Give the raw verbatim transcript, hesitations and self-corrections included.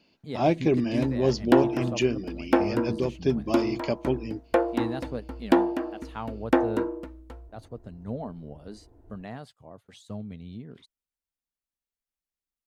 Yeah, Ackerman was born in Germany and adopted by a couple in... And that's what, you know, that's how, what the, that's what the norm was for NASCAR for so many years.